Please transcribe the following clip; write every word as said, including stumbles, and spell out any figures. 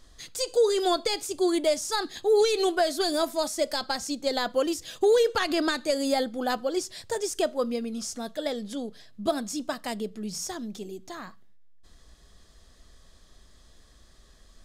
Ti kouri monter, ti kouri descendre. Oui, nous besoin renforcer capacité la police. Oui, pas de matériel pour la police. Tandis que Premier ministre Claire dit bandi pas kage plus sam que l'État.